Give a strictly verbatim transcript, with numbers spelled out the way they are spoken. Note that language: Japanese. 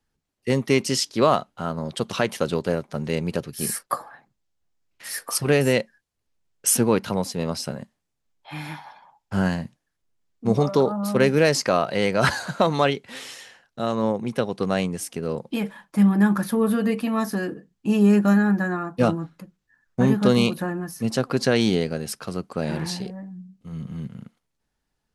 前提知識は、あの、ちょっと入ってた状態だったんで、見たとき。すごい。すごいですね。それですごい楽しめましたね。へえ。はい。もうう本当、それわぐらいしか映画あんまり、あの、見たことないんですけど、ー。いえ、でもなんか想像できます。いい映画なんだなといや、思って。ありがとうご本当にざいます。めちゃくちゃいい映画です。家族へ愛あるし。え。うんうんうん。